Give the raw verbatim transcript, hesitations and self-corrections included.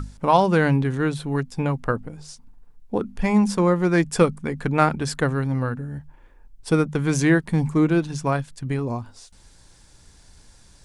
but all their endeavors were to no purpose. What pains soever they took, they could not discover the murderer, so that the vizier concluded his life to be lost.